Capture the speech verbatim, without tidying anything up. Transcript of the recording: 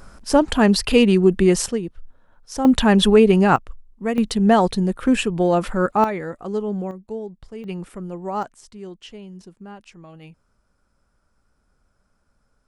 Sometimes Katie would be asleep, sometimes waiting up, ready to melt in the crucible of her ire a little more gold plating from the wrought steel chains of matrimony.